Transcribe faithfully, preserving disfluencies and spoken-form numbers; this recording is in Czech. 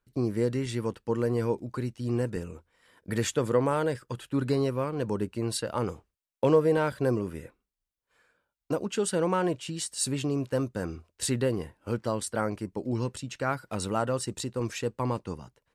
vědy život podle něho ukrytý nebyl, kdežto v románech od Turgeněva nebo Dickense ano. O novinách nemluvě. Naučil se romány číst svižným tempem, tři denně, hltal stránky po úhlopříčkách a zvládal si přitom vše pamatovat.